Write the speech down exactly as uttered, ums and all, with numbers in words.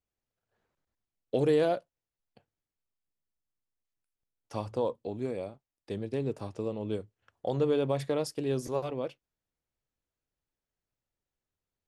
Oraya tahta oluyor ya. Demir değil de tahtadan oluyor. Onda böyle başka rastgele yazılar var.